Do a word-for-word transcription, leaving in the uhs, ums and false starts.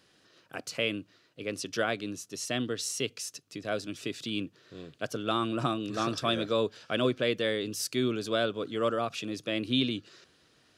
at ten against the Dragons, December sixth, two thousand fifteen. Mm. That's a long, long, long time yeah. ago. I know he played there in school as well, but your other option is Ben Healy.